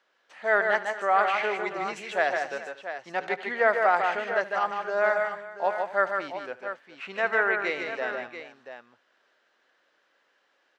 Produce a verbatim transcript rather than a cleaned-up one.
Her next brush with his chest, in a peculiar fashion that armed her off her feet. She never regained them.